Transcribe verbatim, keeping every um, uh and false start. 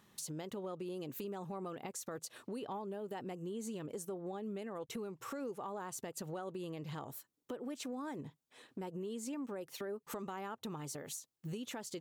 To mental well-being and female hormone experts, we all know that magnesium is the one mineral to improve all aspects of well-being and health. But which one? Magnesium Breakthrough from Bioptimizers, the trusted